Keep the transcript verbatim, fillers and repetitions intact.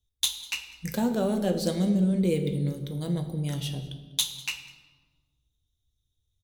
nkaaga wagabizamu emirundi ebiri nootunga makumi ashatu.